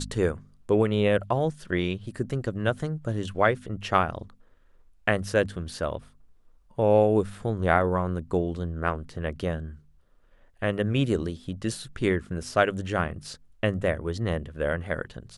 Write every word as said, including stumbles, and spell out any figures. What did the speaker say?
too, but when he had all three, he could think of nothing but his wife and child, and said to himself, "Oh, if only I were on the Golden Mountain again." And immediately he disappeared from the sight of the giants, and there was an end of their inheritance.